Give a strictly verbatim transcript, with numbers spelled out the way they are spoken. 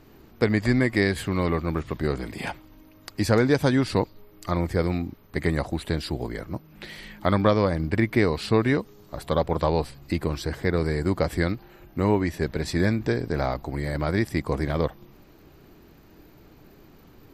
Permitidme que es uno de los nombres propios del día. Isabel Díaz Ayuso ha anunciado un pequeño ajuste en su gobierno. Ha nombrado a Enrique Osorio, hasta ahora portavoz y consejero de Educación, nuevo vicepresidente de la Comunidad de Madrid y coordinador.